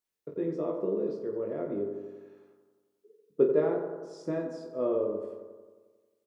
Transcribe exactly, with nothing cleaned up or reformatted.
things off the list or what have you. But that sense of